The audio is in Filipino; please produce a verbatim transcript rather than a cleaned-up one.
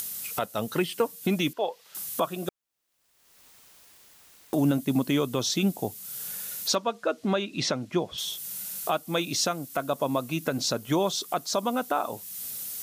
at ang Kristo? Hindi po. Pakinggan unang Timoteo two five. Sapagkat may isang Diyos at may isang tagapamagitan sa Diyos at sa mga tao,